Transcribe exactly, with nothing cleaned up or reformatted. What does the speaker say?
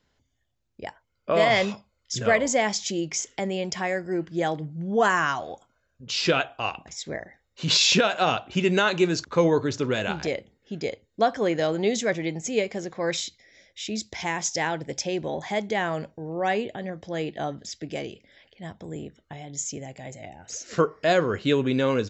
Yeah. Oh, then spread no. his ass cheeks, and the entire group yelled, "Wow!" Shut up! I swear. He shut up. He did not give his coworkers the red eye. He did. He did. Luckily, though, the news director didn't see it because, of course, she's passed out at the table, head down, right on her plate of spaghetti. Cannot believe I had to see that guy's ass. Forever, he will be known as